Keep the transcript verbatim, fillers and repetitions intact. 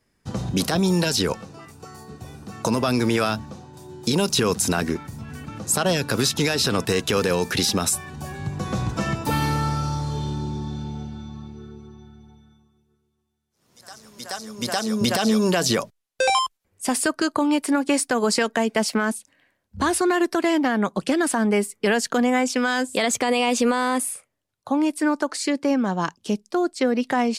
ビタミンラジオ。この番組は命をつなぐサラヤ株式会社の提供でお送りします。ビタミン、ビタミン、ビタミンラジオ。早速今月のゲストをご紹介いたします。パーソナルトレーナーの沖野さんです。よろしくお願いします。よろしくお願いします。今月の特集テーマは血糖値を理解し